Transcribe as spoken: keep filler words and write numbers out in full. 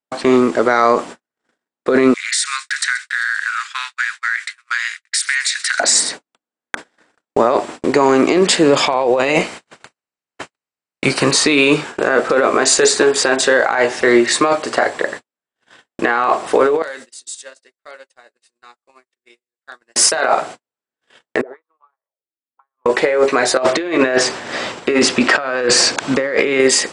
talking about putting a smoke detector in the hallway where I do my expansion test. Well, going into the hallway, you can see that I put up my System Sensor i three smoke detector. Now, for the word, this is just a prototype. This is not going to be a permanent setup. And the reason why I'm okay with myself doing this is because there is